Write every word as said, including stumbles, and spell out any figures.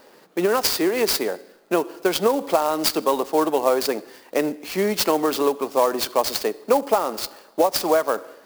I mean, you're not serious here. No, there's no plans to build affordable housing in huge numbers of local authorities across the state. No plans whatsoever.